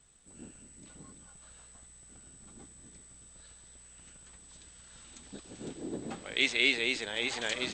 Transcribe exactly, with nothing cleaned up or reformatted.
Easy, easy, easy now, easy now, easy.